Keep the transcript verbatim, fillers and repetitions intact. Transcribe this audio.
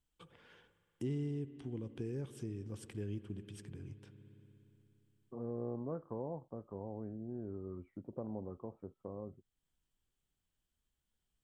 Et pour la P R, c'est la sclérite ou l'épisclérite. Euh, d'accord, d'accord, oui, euh, je suis totalement d'accord, c'est ça.